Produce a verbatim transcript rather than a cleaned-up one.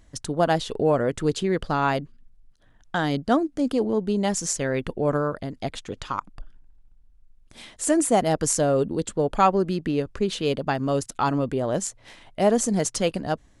as to what I should order, to which he replied, "I don't think it will be necessary to order an extra top." Since that episode, which will probably be appreciated by most automobilists, Edison has taken up